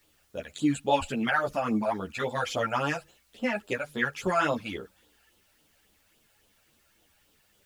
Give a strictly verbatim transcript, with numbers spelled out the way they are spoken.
that accused Boston Marathon bomber Dzhokhar Tsarnaev can't get a fair trial here.